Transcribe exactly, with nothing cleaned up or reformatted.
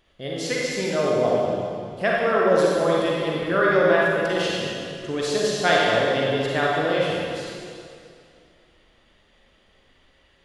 In sixteen oh one, Kepler was appointed imperial mathematician to assist Tycho in his calculations.